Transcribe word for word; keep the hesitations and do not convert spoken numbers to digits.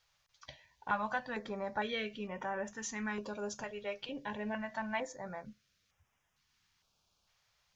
Abokatuekin, epaileekin eta beste zenbait ordezkarirekin harremanetan naiz hemen.